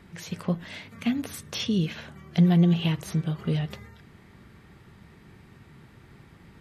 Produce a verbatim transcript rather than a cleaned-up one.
Mexiko ganz tief in meinem Herzen berührt.